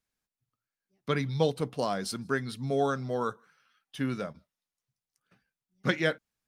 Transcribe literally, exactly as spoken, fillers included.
But he multiplies and brings more and more to them. But yet